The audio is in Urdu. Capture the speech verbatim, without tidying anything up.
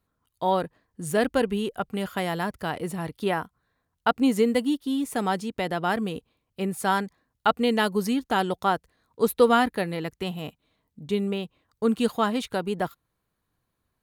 اور زر پر بھی اپنے خیالات کا اظہار کیا اپنی زندگی کی سماجی پیداوار میں انسان اپنے ناگزیر تعلقات استوار کرنے لگتے ہیں جن میں ان کی خواہش کا بھی دخل